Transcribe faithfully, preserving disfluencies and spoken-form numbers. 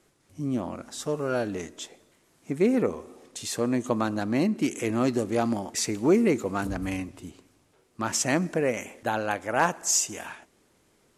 ignora solo la legge. È vero, ci sono i comandamenti e noi dobbiamo seguire i comandamenti, ma sempre dalla grazia.